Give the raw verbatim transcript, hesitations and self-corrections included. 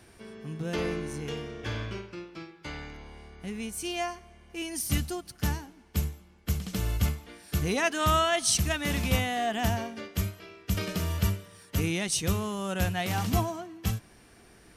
бренди. Ведь я институтка, я дочь камергера, я черная моль,